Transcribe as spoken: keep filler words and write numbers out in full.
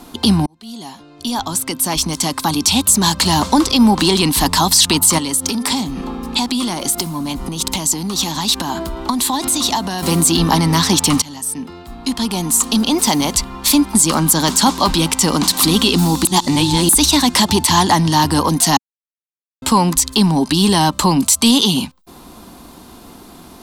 Immobile, Ihr ausgezeichneter Qualitätsmakler und Immobilienverkaufsspezialist in Köln. Herr Bieler ist im Moment nicht persönlich erreichbar und freut sich aber, wenn Sie ihm eine Nachricht hinterlassen. Übrigens, im Internet finden Sie unsere Top-Objekte und Pflegeimmobilien, sichere Kapitalanlage unter punkt immobila punkt de.